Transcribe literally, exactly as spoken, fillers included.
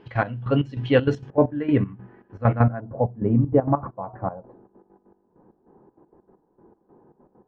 kein prinzipielles Problem, sondern ein Problem der Machbarkeit.